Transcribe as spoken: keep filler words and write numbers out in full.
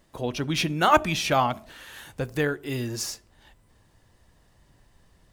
culture. We should not be shocked that there is